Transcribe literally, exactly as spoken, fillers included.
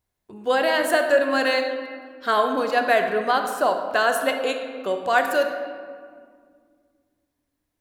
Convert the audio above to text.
बरें आसा तर मरे! हांव म्हज्या बॅडरूमाक सोबता असलें एक कपाट सोद